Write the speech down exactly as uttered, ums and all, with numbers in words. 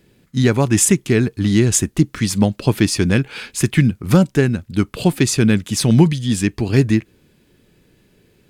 y avoir des séquelles liées à cet épuisement professionnel. C'est une vingtaine de professionnels qui sont mobilisés pour aider